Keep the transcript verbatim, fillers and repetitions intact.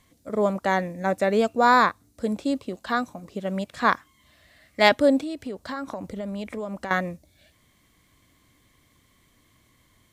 รวมกันเราจะเรียกว่าพื้นที่ผิวข้างของพีระมิดค่ะและพื้นที่ผิวข้างของพีระมิดรวมกัน